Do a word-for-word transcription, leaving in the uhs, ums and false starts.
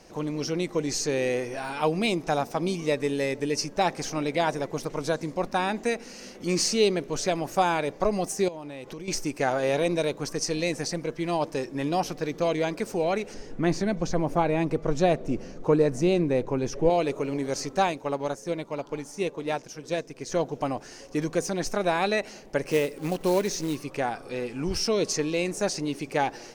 Con il Museo Nicolis eh, aumenta la famiglia delle, delle città che sono legate da questo progetto importante, insieme possiamo fare promozione turistica e rendere queste eccellenze sempre più note nel nostro territorio e anche fuori, ma insieme possiamo fare anche progetti con le aziende, con le scuole, con le università, in collaborazione con la polizia e con gli altri soggetti che si occupano di educazione stradale, perché motori significa eh, lusso, eccellenza, significa